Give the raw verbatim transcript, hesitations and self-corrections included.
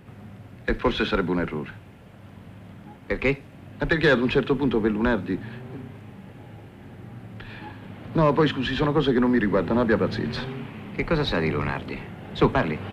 E forse sarebbe un errore. Perché? Ma perché ad un certo punto per Lunardi... No, poi scusi, sono cose che non mi riguardano, abbia pazienza. Che cosa sa di Lunardi? Su, parli.